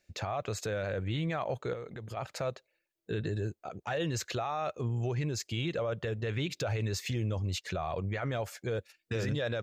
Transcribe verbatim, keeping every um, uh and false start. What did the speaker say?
Tat, was der Herr Wehinger auch ge- gebracht hat. Äh, allen ist klar, wohin es geht, aber der, der Weg dahin ist vielen noch nicht klar. Und wir haben ja auch, äh, wir ja. sind ja in der